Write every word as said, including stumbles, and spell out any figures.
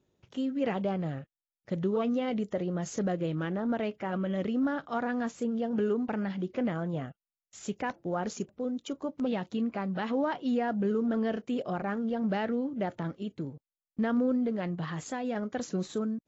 Ki Wiradana. Keduanya diterima sebagaimana mereka menerima orang asing yang belum pernah dikenalnya. Sikap Warsi pun cukup meyakinkan bahwa ia belum mengerti orang yang baru datang itu. Namun dengan bahasa yang tersusun,